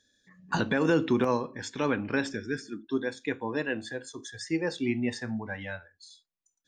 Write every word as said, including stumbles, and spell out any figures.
Al peu del turó es troben restes d'estructures que pogueren ser successives línies emmurallades.